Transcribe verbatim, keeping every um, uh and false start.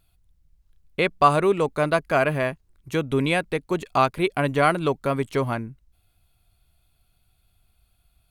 ਇਹ ਪਾਹਰੂ ਲੋਕਾਂ ਦਾ ਘਰ ਹੈ ਜੋ ਦੁਨੀਆ 'ਤੇ ਕੁਝ ਆਖਰੀ ਅਣਜਾਣ ਲੋਕਾਂ ਵਿੱਚੋਂ ਹਨ।